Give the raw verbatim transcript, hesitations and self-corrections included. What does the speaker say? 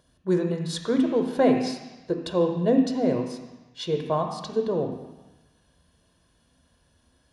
With an inscrutable face that told no tales, she advanced to the door.